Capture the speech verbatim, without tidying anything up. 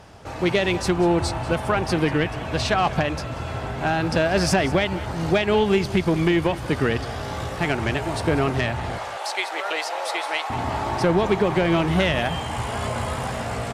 We're getting towards the front of the grid, the sharp end, and uh, as I say, when when all these people move off the grid, hang on a minute, what's going on here? Excuse me, please, excuse me. So what we've got going on here